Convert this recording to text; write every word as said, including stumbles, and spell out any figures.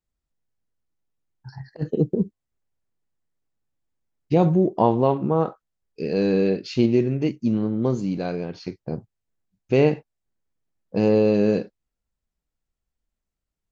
Ya bu avlanma e, şeylerinde inanılmaz iyiler gerçekten. Ve e,